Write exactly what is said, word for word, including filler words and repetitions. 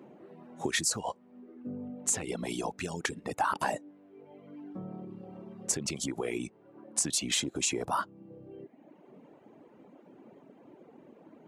或是错，再也没有标准的答案。曾经以为自己是个学霸，